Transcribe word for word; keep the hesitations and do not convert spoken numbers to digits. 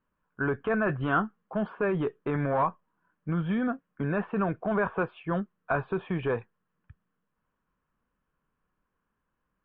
Le Canadien, Conseil et moi, nous eûmes une assez longue conversation à ce sujet.